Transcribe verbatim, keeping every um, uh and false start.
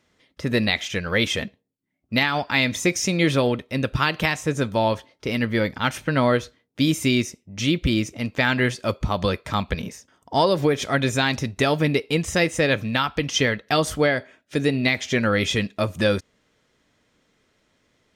to the next generation. Now, I am sixteen years old, and the podcast has evolved to interviewing entrepreneurs, V Cs, G Ps, and founders of public companies, all of which are designed to delve into insights that have not been shared elsewhere for the next generation of those